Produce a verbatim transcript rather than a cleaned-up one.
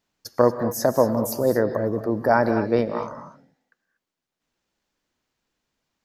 was broken several months later by the Bugatti Veyron.